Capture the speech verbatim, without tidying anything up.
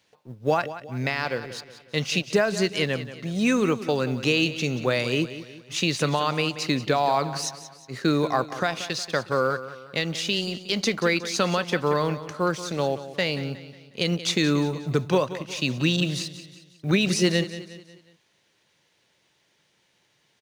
what matters. And she does it in a beautiful, engaging way. She's the mommy to dogs who are precious to her, and she integrates so much of her own personal thing into the book. She weaves, weaves it in.